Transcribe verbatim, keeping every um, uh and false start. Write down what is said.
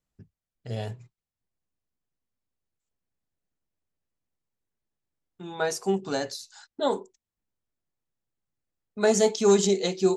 É. Mais completos. Não, mas é que hoje é que o,